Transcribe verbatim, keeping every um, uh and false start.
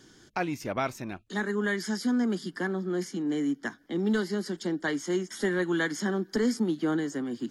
Alicia Bárcena. La regularización de mexicanos no es inédita. En mil novecientos ochenta y seis se regularizaron tres millones de mexicanos.